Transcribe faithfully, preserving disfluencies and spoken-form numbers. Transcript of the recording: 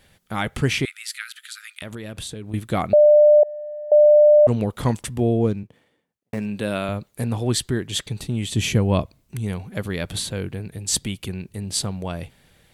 I appreciate these guys because I think every episode we've gotten a little more comfortable, and and uh, and the Holy Spirit just continues to show up, you know, every episode and, and speak in, in some way.